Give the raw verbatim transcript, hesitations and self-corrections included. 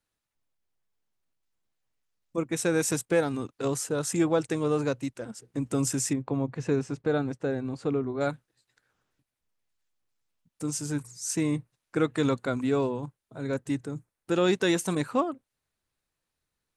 porque se desesperan, o o sea, sí, igual tengo dos gatitas, entonces sí, como que se desesperan estar en un solo lugar. Entonces, eh, sí, creo que lo cambió al gatito. Pero ahorita ya está mejor.